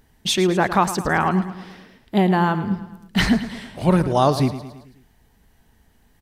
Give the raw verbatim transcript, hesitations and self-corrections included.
She was at Kosta Browne. And um, what a lousy